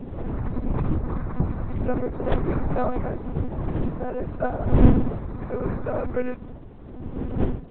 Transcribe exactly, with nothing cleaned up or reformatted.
December tenth, telling us that it, uh, it was uh, British